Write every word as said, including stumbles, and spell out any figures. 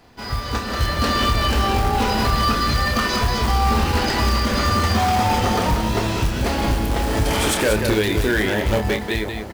Just got a two eighty-three, no big deal.